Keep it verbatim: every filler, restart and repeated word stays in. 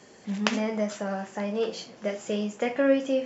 then there's a signage that says decorative